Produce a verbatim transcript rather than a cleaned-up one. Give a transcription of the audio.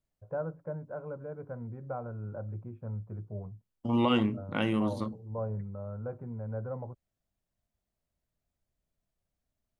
لعبتها بس كانت اغلب لعبه كان بيبقى على الابليكيشن التليفون. اونلاين، اه ايوه آه، بالظبط. اونلاين، آه، لكن نادرا ما كنت